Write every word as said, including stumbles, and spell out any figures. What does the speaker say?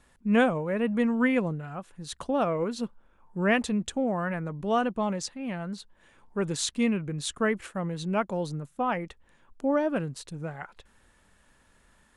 No, it had been real enough. His clothes, rent and torn, and the blood upon his hands, where the skin had been scraped from his knuckles in the fight, bore evidence to that.